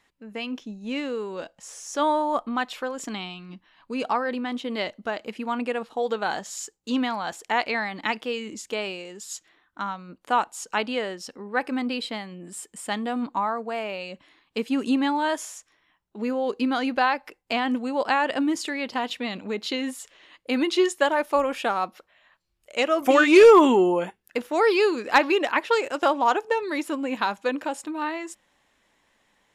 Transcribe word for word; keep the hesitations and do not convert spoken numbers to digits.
Thank you so much for listening. We already mentioned it, but if you want to get a hold of us, email us at Erin at Gaze Gaze. Um, thoughts, ideas, recommendations, send them our way. If you email us, we will email you back and we will add a mystery attachment, which is images that I Photoshop. It'll be... For you! For you! I mean, actually, a lot of them recently have been customized.